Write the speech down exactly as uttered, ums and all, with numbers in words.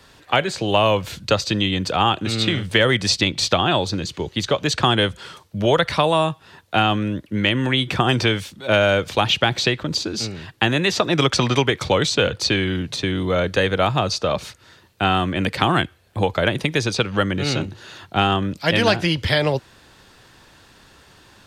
I just love Dustin Nguyen's art. And there's mm. two very distinct styles in this book. He's got this kind of watercolor, um, memory kind of uh, flashback sequences. Mm. And then there's something that looks a little bit closer to to uh, David Aja's stuff um, in the current Hawkeye. Don't you think there's a sort of reminiscent? Mm. Um, I do like that. the panel